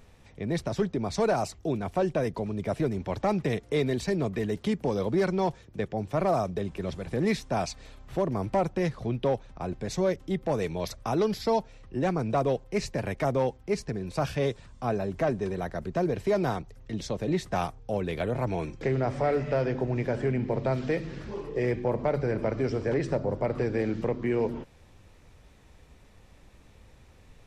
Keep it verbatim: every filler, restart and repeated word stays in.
En estas últimas horas, una falta de comunicación importante en el seno del equipo de gobierno de Ponferrada, del que los bercianistas forman parte junto al P S O E y Podemos. Alonso le ha mandado este recado, este mensaje al alcalde de la capital berciana, el socialista Olegario Ramón. Que hay una falta de comunicación importante eh, por parte del Partido Socialista, por parte del propio